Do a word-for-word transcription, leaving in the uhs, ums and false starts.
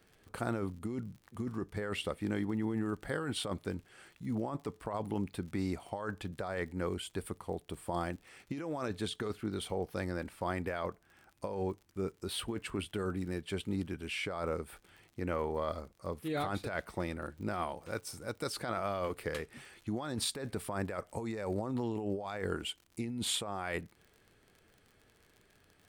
kind of good good repair stuff. You know, when, you, when you're repairing something, you want the problem to be hard to diagnose, difficult to find. You don't want to just go through this whole thing and then find out, oh, the, the switch was dirty and it just needed a shot of, you know, uh, of contact cleaner. No, that's that, that's kind of, oh, okay. You want instead to find out, oh, yeah, one of the little wires inside